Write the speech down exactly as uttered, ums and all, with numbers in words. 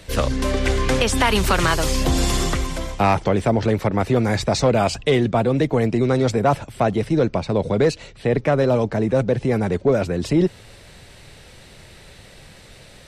Estar informado. Actualizamos la información a estas horas. El varón de cuarenta y un años de edad, fallecido el pasado jueves cerca de la localidad berciana de Cuevas del Sil,